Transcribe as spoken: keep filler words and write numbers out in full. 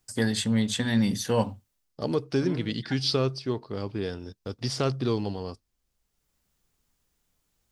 gelişimi için en iyisi o. Ama dediğim gibi iki üç saat yok abi yani. Ya bir saat bile olmamalı.